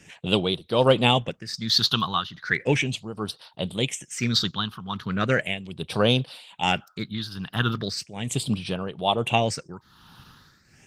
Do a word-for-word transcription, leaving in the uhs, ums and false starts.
the way to go right now. But this new system allows you to create oceans, rivers, and lakes that seamlessly blend from one to another. And with the terrain, uh, it uses an editable spline system to generate water tiles that work